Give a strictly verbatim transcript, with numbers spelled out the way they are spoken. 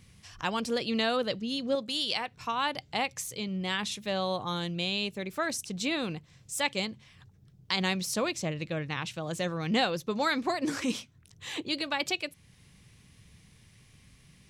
I want to let you know that we will be at PodX in Nashville on May thirty-first to June second. And I'm so excited to go to Nashville, as everyone knows. But more importantly, you can buy tickets